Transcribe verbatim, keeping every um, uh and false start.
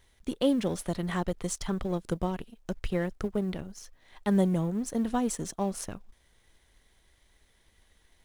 The angels that inhabit this temple of the body appear at the windows, and the gnomes and vices also.